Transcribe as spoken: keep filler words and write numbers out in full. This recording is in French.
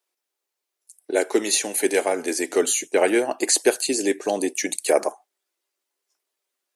La Commission fédérale des écoles supérieures expertise les plans d'études cadres.